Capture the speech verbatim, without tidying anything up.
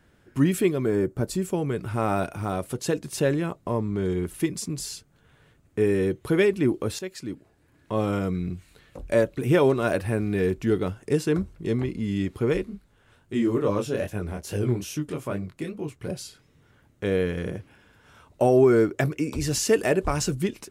Briefinger med partiformænd har, har fortalt detaljer om øh, Findsens øh, privatliv og sexliv. Og, øh, at, herunder, at han øh, dyrker S M hjemme i privaten. I øvrigt også, at han har taget nogle cykler fra en genbrugsplads. Øh, og øh, i sig selv er det bare så vildt,